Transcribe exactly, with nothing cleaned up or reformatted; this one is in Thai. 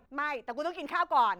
ไม่แต่กูต้องกินข้าวก่อน